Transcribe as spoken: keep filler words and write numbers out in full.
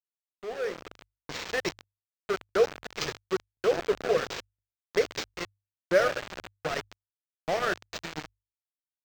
boy was steady for no reason, for no reward, making it very like hard to